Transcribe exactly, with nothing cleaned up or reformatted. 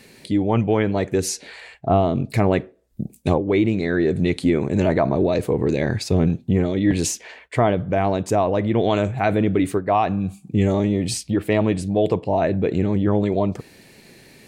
One boy in like this um, kind of like a waiting area of N I C U. And then I got my wife over there. So, and, you know, you're just trying to balance out, like, you don't want to have anybody forgotten, you know, you're just, your family just multiplied, but you know, you're only one person.